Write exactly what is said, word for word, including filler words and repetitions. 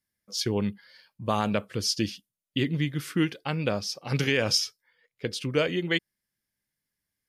waren da plötzlich irgendwie gefühlt anders. Andreas, kennst du da irgendwelche